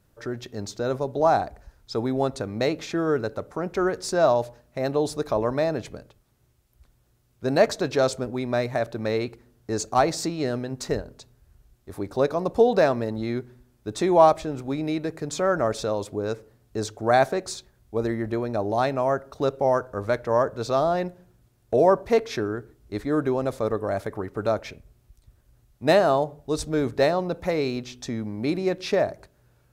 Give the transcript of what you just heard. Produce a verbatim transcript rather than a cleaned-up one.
cartridge instead of a black. So we want to make sure that the printer itself handles the color management. The next adjustment we may have to make is I C M intent. If we click on the pull-down menu, the two options we need to concern ourselves with is graphics, whether you're doing a line art, clip art, or vector art design, or picture if you're doing a photographic reproduction. Now, let's move down the page to Media Check.